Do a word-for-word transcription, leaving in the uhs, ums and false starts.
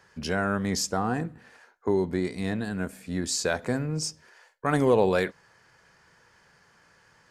Jeremy Stein, who will be in in a few seconds. Running a little late.